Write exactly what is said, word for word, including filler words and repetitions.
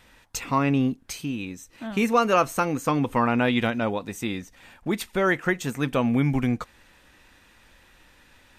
Tiny Tears. Oh. Here's one that I've sung the song before, and I know you don't know what this is. Which furry creatures lived on Wimbledon?